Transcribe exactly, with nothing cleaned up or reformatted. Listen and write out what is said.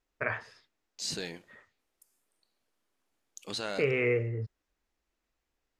Tras. Sí. O sea, Eh,